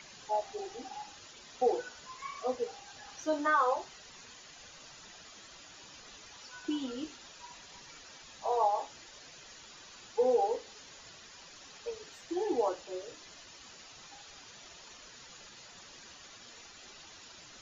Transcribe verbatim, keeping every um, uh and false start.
that will be four. Okay, so now speed of boat in still water